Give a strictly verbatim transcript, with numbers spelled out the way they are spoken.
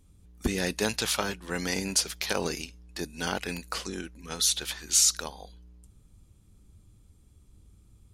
The identified remains of Kelly did not include most of his skull.